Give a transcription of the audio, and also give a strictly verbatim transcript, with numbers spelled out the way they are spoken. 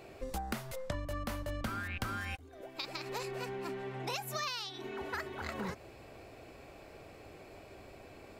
This way!